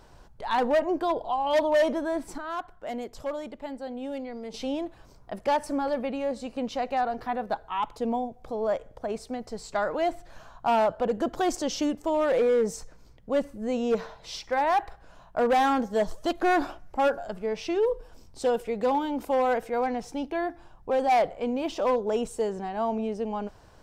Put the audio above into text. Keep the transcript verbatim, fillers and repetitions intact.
I wouldn't go all the way to the top, and it totally depends on you and your machine. I've got some other videos you can check out on kind of the optimal pla placement to start with. Uh, but a good place to shoot for is with the strap around the thicker part of your shoe. So if you're going for, if you're wearing a sneaker, where that initial lace is, and I know I'm using one